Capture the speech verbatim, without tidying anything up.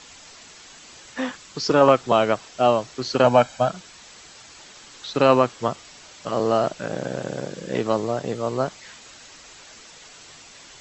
Kusura bakma agam. Tamam, kusura bakma. Kusura bakma. Valla eee, eyvallah eyvallah.